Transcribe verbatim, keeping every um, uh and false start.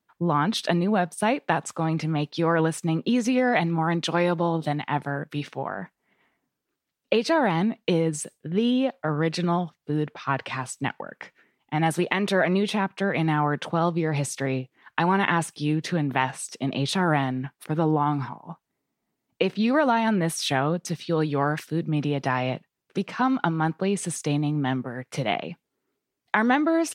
launched a new website that's going to make your listening easier and more enjoyable than ever before. H R N is the original food podcast network. And as we enter a new chapter in our twelve-year history, I want to ask you to invest in H R N for the long haul. If you rely on this show to fuel your food media diet, become a monthly sustaining member today. Our members